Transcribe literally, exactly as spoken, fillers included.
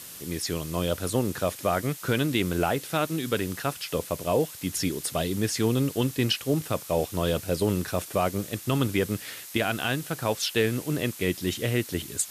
Emissionen neuer Personenkraftwagen können dem Leitfaden über den Kraftstoffverbrauch, die C O zwei Emissionen und den Stromverbrauch neuer Personenkraftwagen entnommen werden, der an allen Verkaufsstellen unentgeltlich erhältlich ist.